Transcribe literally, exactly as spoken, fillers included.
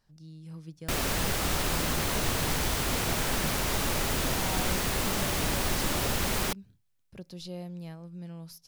Lidí ho viděla. Protože měl v minulosti